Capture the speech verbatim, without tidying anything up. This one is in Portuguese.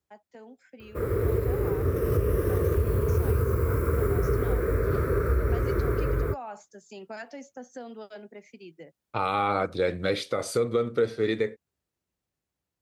Tá tão frio quanto eu lá. Não gosto, não. Mas e tu, o que que tu gosta, assim? Qual é a tua estação do ano preferida? Ah, Adriane, minha estação do ano preferida é